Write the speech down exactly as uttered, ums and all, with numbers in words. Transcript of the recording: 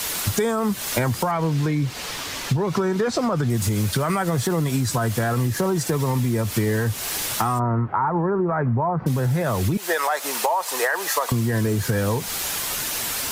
them and probably Brooklyn. There's some other good teams too. I'm not gonna shit on the East like that. I mean, Philly's still gonna be up there. Um, I really like Boston, but hell, we've been liking Boston every fucking year and they failed.